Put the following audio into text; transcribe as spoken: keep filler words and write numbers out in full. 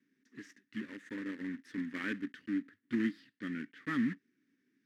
ist die Aufforderung zum Wahlbetrug durch Donald Trump